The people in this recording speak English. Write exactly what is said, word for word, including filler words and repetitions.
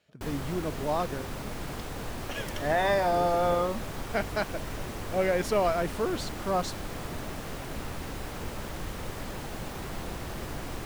The Uniblogger. Hey-o. Okay, so I first crossed